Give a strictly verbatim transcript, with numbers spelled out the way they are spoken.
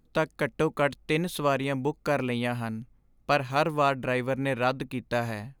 ਤਾਂ ਘੱਟੋ ਘੱਟ ਤਿੰਨ ਸਵਾਰੀਆਂ ਬੁੱਕ ਕਰ ਲਈਆਂ ਹਨ ਪਰ ਹਰ ਵਾਰ ਡਰਾਈਵਰ ਨੇ ਰੱਦ ਕੀਤਾ ਹੈ